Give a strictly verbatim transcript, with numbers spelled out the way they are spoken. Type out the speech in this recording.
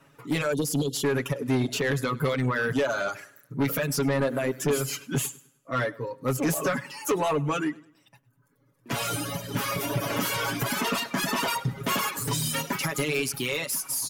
You know, just to make sure the the chairs don't go anywhere. Yeah. We fence them in at night, too. All right, cool. Let's get started. It's a lot of money. Today's guests.